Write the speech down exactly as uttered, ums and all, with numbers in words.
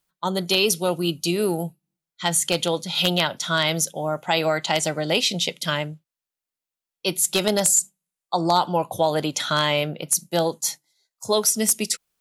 on the days where we do have scheduled hangout times or prioritize our relationship time, it's given us a lot more quality time. It's built closeness between